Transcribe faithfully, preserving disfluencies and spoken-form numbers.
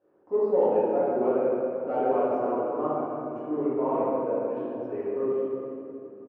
Kurzweil then tracked the weather guided by the sound of a comet, which grew in volume with definition as they approached.